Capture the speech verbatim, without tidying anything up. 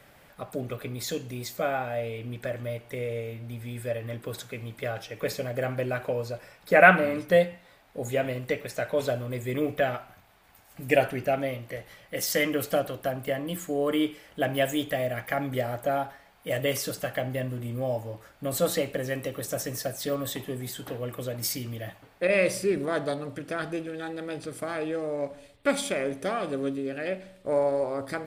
appunto che mi soddisfa e mi permette di vivere nel posto che mi piace. Questa è una gran bella cosa. Chiaramente, ovviamente, questa cosa non è venuta gratuitamente. Essendo stato tanti anni fuori, la mia vita era cambiata e adesso sta cambiando di nuovo. Non so se hai presente questa sensazione o se tu hai vissuto qualcosa di simile. Eh sì, guarda, non più tardi di un anno e mezzo fa io, per scelta, devo dire, ho cambiato